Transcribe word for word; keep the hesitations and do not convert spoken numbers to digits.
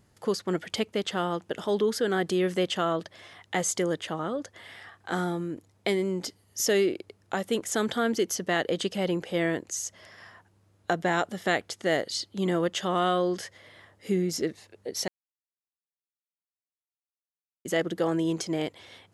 of course, want to protect their child, but hold also an idea of their child as still a child. Um, and so I think sometimes it's about educating parents about the fact that, you know, a child who's, say, is able to go on the internet